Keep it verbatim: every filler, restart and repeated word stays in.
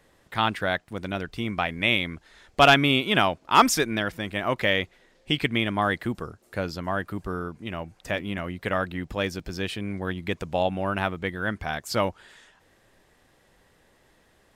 contract with another team by name. But, I mean, you know, I'm sitting there thinking, okay, he could mean Amari Cooper because Amari Cooper, you know, te you know, you could argue plays a position where you get the ball more and have a bigger impact. So